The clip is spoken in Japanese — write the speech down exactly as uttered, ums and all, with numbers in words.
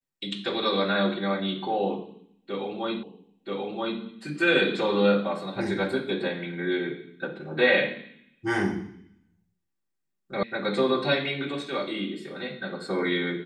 行ったことがない沖縄に行こうって思い、って思いつつ、ちょうどやっぱそのはちがつっていうタイミングだったので、うん。なんかちょうどタイミングとしてはいいですよね。なんかそういう